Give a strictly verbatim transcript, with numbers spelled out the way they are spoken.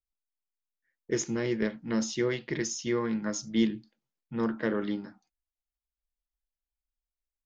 Snyder nació y creció en Asheville, North Carolina.